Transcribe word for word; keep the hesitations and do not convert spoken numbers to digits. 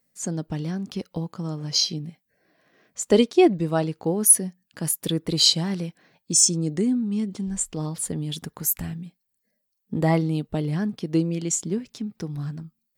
на полянке около лощины. Старики отбивали косы, костры трещали, и синий дым медленно стлался между кустами. Дальние полянки дымились легким туманом.